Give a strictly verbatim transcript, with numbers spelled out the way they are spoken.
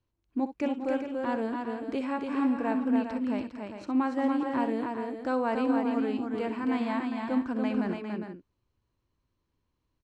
मक्केलफोर आरो देहा फाहामग्राफोरनि थाखाय समाजारि आरो गावारि महरै देरहानाया गोमखांनायमोन।